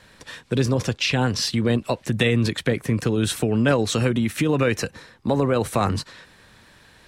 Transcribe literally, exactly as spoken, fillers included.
There is not a chance. You went up to Dens expecting to lose four nil, so how do you feel about it? Motherwell fans.